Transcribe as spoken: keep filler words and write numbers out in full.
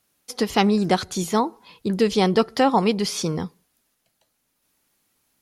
Modeste famille d'artisans, il devient docteur en médecine.